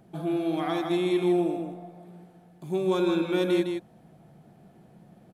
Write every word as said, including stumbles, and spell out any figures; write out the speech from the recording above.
عديل هو الملك